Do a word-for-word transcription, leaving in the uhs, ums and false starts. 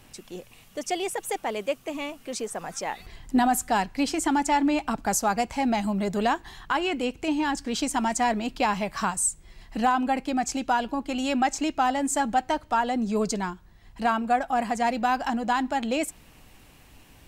चुकी है। तो चलिए सबसे पहले देखते हैं कृषि समाचार। नमस्कार, कृषि समाचार में आपका स्वागत है। मैं हूं मृदुला। आइए देखते हैं आज कृषि समाचार में क्या है खास। रामगढ़ के मछली पालकों के लिए मछली पालन सह बतख पालन योजना। रामगढ़ और हजारीबाग अनुदान पर ले